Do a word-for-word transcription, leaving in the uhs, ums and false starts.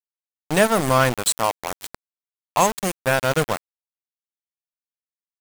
Never mind the stopwatch. I'll take that other one.